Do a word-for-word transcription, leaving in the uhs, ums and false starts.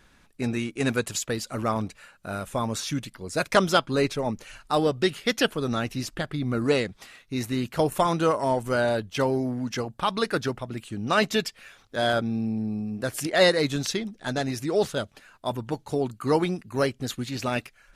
in the innovative space around uh, pharmaceuticals. That comes up later on. Our big hitter for the night is Pepe Murray. He's the co-founder of uh, Joe Joe Public or Joe Public United. Um, that's the ad agency. And then he's the author of a book called Growing Greatness, which is like